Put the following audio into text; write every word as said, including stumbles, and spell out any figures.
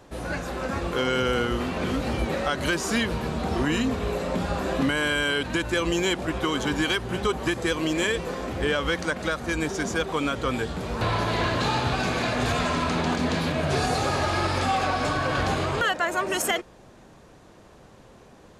euh, Agressive, oui, mais déterminée plutôt, je dirais plutôt déterminée et avec la clarté nécessaire qu'on attendait. Par exemple, le sept.